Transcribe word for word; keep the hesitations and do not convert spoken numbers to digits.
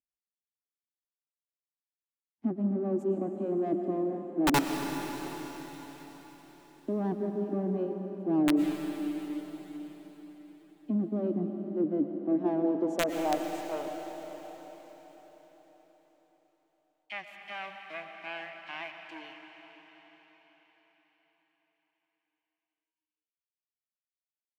Having a rosy or pale red color, ready. Elaborately ornate, flowery. In a blatant, vivid, or highly disorganized state. F L O R I D.